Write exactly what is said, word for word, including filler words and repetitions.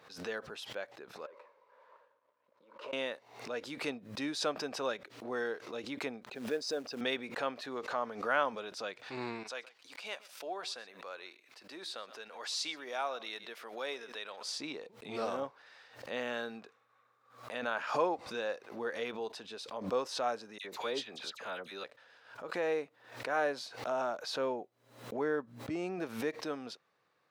is their perspective. Like, you can't, like, you can do something to, like, where, like, you can convince them to maybe come to a common ground, but it's like, mm. it's like, you can't force anybody to do something or see reality a different way that they don't see it, you no. know? And, and I hope that we're able to just, on both sides of the equation, just kind of be like, okay, guys, uh, so we're being the victims